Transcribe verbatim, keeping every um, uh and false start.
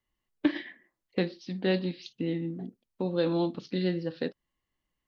C'est super difficile. Faut vraiment, parce que j'ai déjà fait.